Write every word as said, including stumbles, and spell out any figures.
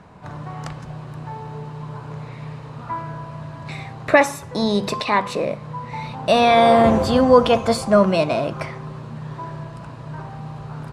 Press E to catch it, and you will get the snowman egg.